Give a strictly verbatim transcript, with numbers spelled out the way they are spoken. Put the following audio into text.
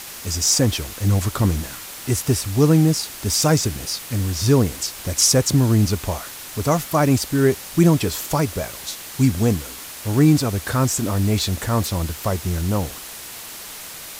is essential in overcoming them. It's this willingness, decisiveness, and resilience that sets Marines apart. With our fighting spirit, we don't just fight battles, we win them. Marines are the constant our nation counts on to fight the unknown.